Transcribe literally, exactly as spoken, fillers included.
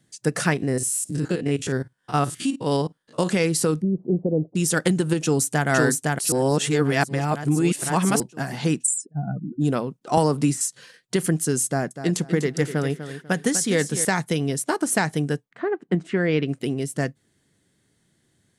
the kindness, the good nature of people. Okay, so these incidents, these are individuals that are that are hates, um, you know, all of these differences that, that interpreted differently. differently. But this but year, this the year, sad thing is not the sad thing. The kind of infuriating thing is that